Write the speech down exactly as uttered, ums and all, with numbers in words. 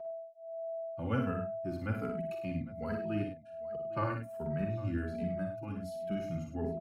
However, his method became widely applied for many years in mental institutions worldwide.